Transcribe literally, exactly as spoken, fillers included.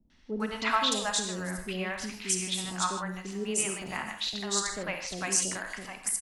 When Natasha left the room, Pierre's confusion and awkwardness immediately vanished and were replaced by eager excitement.